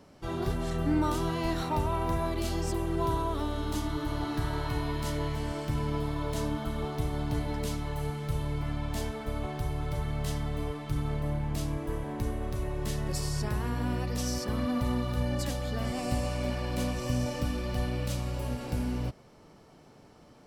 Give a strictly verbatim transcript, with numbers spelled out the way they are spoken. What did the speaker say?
My heart is wide. The saddest song to play.